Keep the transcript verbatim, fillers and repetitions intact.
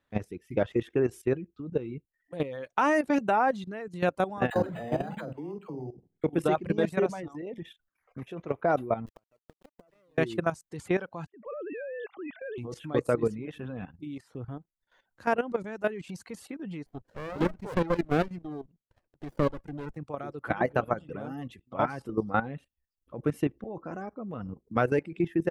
É, sei que esse acho que eles cresceram e tudo aí. É. Ah, é verdade, né? Já tá uma. É, é cara. Eu pensei que não ia ser mais eles. Não tinham trocado lá no. Acho que na terceira, quarta. Outros protagonistas, esse... né? Isso, aham. Uhum. Caramba, é verdade, eu tinha esquecido disso. Eu lembro que saiu a imagem do pessoal da primeira temporada. O Kai tava grande, pá, e tudo mais. Eu pensei, pô, caraca, mano. Mas aí o que, que eles fizeram?